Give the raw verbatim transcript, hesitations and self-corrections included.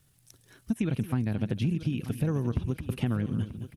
Let's see what I can find out about the G D P of the Federal Republic of Cameroon.